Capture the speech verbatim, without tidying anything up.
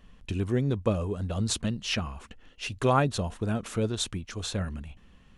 Delivering the bow and unspent shaft, she glides off without further speech or ceremony.